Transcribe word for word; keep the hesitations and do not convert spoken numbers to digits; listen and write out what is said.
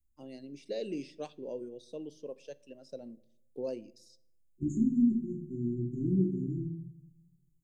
أو يعني مش لاقي اللي يشرح له او يوصل له الصورة بشكل مثلا كويس.